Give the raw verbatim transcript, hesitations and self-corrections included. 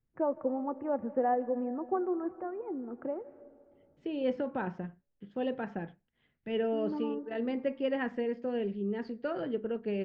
Claro, ¿cómo motivarse a hacer algo mismo cuando uno está bien, ¿no crees? Sí, eso pasa, suele pasar. Pero si No. realmente quieres hacer esto del gimnasio y todo, yo creo que